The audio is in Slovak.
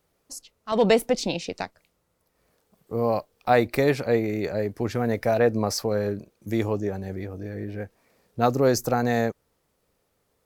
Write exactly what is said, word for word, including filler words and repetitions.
Alebo bezpečnejšie tak? Aj cash, aj, aj používanie kariet má svoje výhody a nevýhody. Že na druhej strane